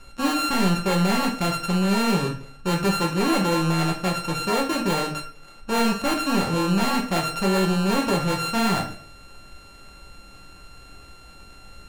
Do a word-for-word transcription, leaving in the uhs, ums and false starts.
Sometimes their manifesting moods were disagreeably manifest to Silvergate, or unfortunately manifest to Lady Mabel herself.